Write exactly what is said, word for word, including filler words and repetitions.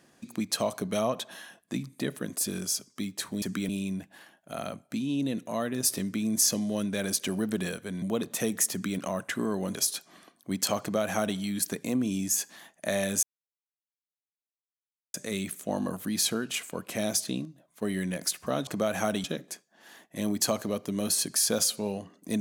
We talk about the differences between being uh, being an artist and being someone that is derivative, and what it takes to be an auteur or artist. We talk about how to use the Emmys as a form of research for casting for your next project, about how to project. And we talk about the most successful in